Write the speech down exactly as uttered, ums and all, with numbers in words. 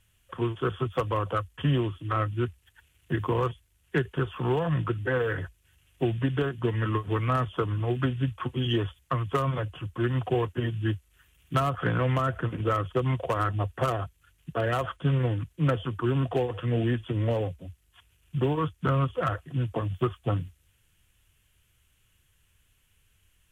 process about appeals now because it is wrong there. Obi de gomelovonasem no be two years and sound like Supreme Court age. Now for no marking there some kwa na pa by afternoon in the Supreme Court no waiting more. Those things are inconsistent.